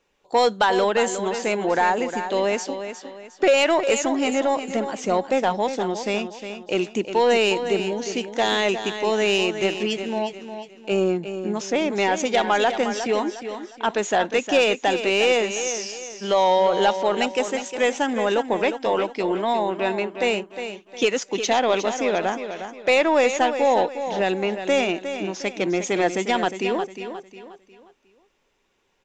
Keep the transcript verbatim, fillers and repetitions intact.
valores, no sé, morales y todo eso, pero es un género demasiado pegajoso, no sé, el tipo de, de música, el tipo de, de ritmo, eh, no sé, me hace llamar la atención, a pesar de que tal vez lo, la forma en que se expresan no es lo correcto, o lo que uno realmente quiere escuchar o algo así, ¿verdad? Pero es algo realmente, no sé, que me, se me hace llamativo.